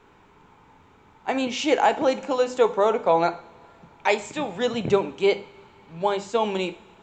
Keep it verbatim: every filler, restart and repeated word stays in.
I mean, shit, I played Callisto Protocol, and I still really don't get why so many